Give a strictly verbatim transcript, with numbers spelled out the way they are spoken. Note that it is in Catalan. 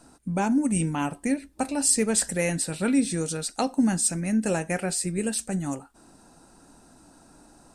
Va morir màrtir per les seves creences religioses al començament de la Guerra Civil espanyola.